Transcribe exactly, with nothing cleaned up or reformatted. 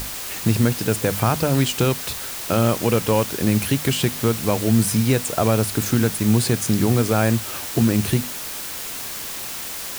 nicht möchte, dass der Vater irgendwie stirbt äh, oder dort in den Krieg geschickt wird, warum sie jetzt aber das Gefühl hat, sie muss jetzt ein Junge sein, um in den Krieg